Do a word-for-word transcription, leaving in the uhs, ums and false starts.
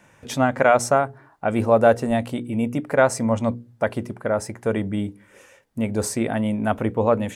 Čná krása a vy hľadáte nejaký iný typ krásy, možno taký typ krásy, ktorý by niekto si ani na prvý pohľad nevšimol?